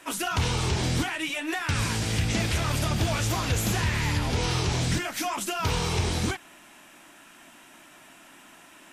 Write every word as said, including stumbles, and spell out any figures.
Ready or not, here comes the boys from the south. Here comes the